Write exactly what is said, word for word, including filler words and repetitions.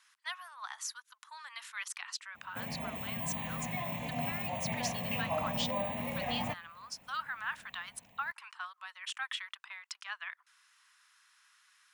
Nevertheless, with the pulmoniferous gastropods, or land snails, the pairing is preceded by courtship. For these animals, though hermaphrodites, are compelled by their structure to pair together.